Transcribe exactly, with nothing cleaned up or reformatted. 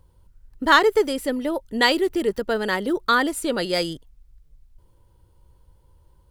భారతదేశంలో నైరుతి రుతుపవనాలు ఆలస్యమయ్యాయి.